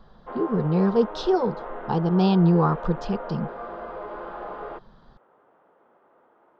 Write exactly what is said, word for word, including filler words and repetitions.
You were nearly killed by the man you are protecting.